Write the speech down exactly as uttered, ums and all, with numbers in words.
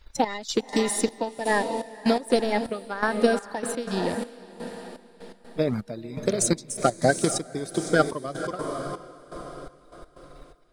Você acha que, se for para não serem aprovadas, quais seriam? Bem, Nathalie, é interessante destacar que esse texto foi aprovado por